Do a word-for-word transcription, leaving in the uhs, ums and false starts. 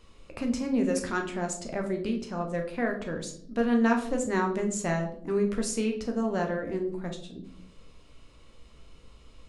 continue this contrast to every detail of their characters, but enough has now been said, and we proceed to the letter in question.